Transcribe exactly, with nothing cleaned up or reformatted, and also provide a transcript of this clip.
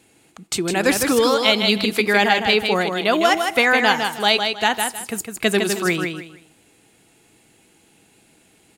to another, another school, school and, and you can, you can figure out how to pay, pay for it. it. You know, you know what? what? Fair, Fair enough. enough. Like, like that's because it was free. free.